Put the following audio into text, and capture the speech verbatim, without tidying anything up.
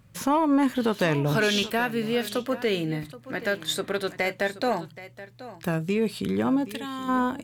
μέχρι το τέλος. Χρονικά, Βιβί, αυτό πότε είναι? Μετά στο πρώτο τέταρτο? Τα δύο χιλιόμετρα